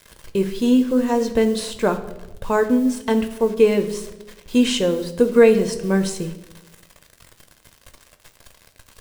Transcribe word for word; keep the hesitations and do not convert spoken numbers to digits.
If he who has been struck pardons and forgives, he shows the greatest mercy.